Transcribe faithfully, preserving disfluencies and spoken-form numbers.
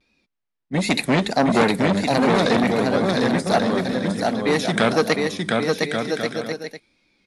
მისი თქმით, ამგვარი განვითარება ელექტრონული ელექტროენერგიის წარმოებაში გარდა ტექნიკაში, გარდა ტექნიკაში